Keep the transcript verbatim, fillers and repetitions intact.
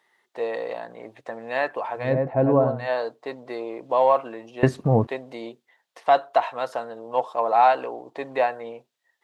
يعني فيتامينات وحاجات حلوة إن هي تدّي power للجسم وتدّي تفتّح مثلًا المُخ أو العقل وتدّي يعني